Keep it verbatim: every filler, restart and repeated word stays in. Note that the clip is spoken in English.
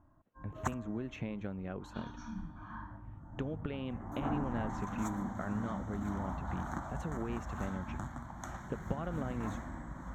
and things will change on the outside. Don't blame anyone else if you are not where you want to be. That's a waste of energy. The bottom line is,